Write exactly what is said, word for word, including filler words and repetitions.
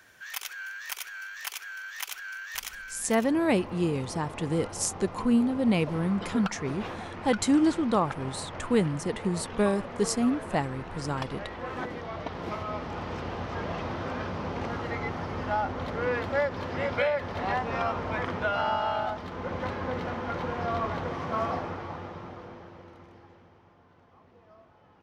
Seven or eight years after this, the queen of a neighboring country had two little daughters, twins, at whose birth the same fairy presided.